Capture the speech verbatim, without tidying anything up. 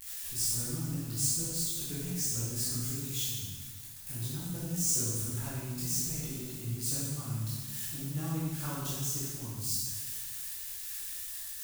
This moment disposed to perplex by this contradiction, and none the less so from having anticipated it in his own mind, and knowing how just it was.